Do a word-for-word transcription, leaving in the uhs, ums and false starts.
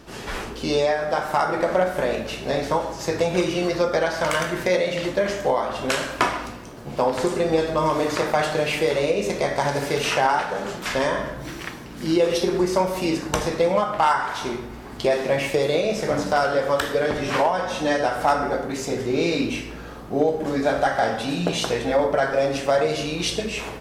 que é da fábrica para frente, né? Então você tem regimes operacionais diferentes de transporte, né? Então o suprimento normalmente você faz transferência, que é a carga fechada, né? E a distribuição física, você tem uma parte que é a transferência, quando você está levando grandes lotes, né, da fábrica para os C Ds, ou para os atacadistas, né, ou para grandes varejistas,